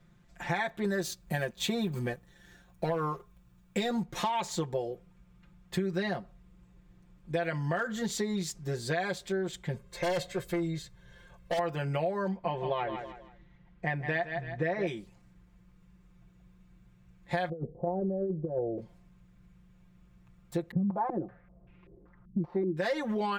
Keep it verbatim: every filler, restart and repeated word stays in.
happiness and achievement are impossible to them. That emergencies, disasters, catastrophes are the norm of life, and that they have a primary goal to combat them. You see, they want